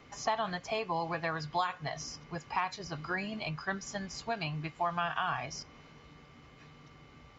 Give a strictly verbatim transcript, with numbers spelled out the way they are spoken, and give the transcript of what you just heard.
sat on the table where there was blackness, with patches of green and crimson swimming before my eyes.